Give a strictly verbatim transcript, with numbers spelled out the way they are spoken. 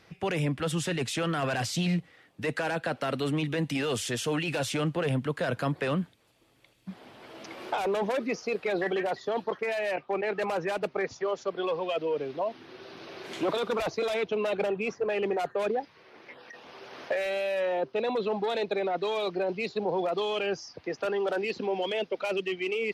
por ejemplo, a su selección, a Brasil, de cara a Qatar dos mil veintidós? ¿Es obligación, por ejemplo, quedar campeón? Ah, não vou dizer que é obrigação, porque é poner demasiada pressão sobre os jogadores, não? Eu creo que o Brasil ha hecho uma grandíssima eliminatória. Eh, temos um bom treinador, grandíssimos jogadores que estão em um grandíssimo momento, o caso de Vinícius.